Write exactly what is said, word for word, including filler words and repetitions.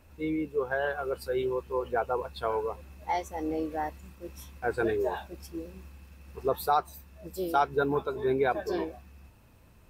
TV जो है अगर सही हो तो ज़्यादा अच्छा होगा। ऐसा नहीं बात है, कुछ ऐसा नहीं हुआ, कुछ नहीं, मतलब सात सात जन्मों तक देंगे आपको।